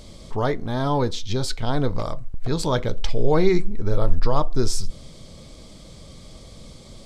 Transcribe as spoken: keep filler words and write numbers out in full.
Right now, it's just kind of a, feels like a toy that I've dropped this